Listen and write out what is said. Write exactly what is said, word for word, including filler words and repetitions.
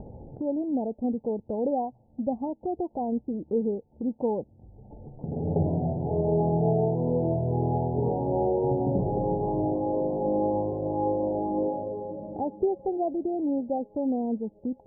ਚੇਲਿਨ marathon record ਤੋੜਿਆ। ਦਹਾਕਿਆਂ ਤੋਂ ਕਾਇਮ ਸੀ ਇਹ record. S P S Punjabi ਦੇ ਨਿਊਜ਼ ਡੈਸਕ ਤੋਂ ਮੈਂ ਜਸਪੀਤ